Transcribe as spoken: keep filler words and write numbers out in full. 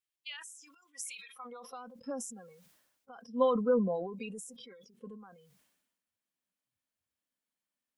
Yes, you will receive it from your father personally, but Lord Wilmore will be the security for the money.